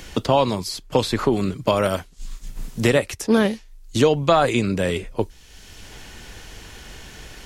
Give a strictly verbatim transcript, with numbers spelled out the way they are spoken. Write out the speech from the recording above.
att ta någons position bara direkt. Nej. Jobba in dig och